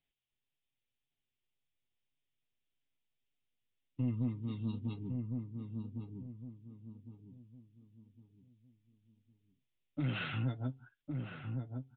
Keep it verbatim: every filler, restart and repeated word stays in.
うんうんうんうんうんうんうんうんうんうんうん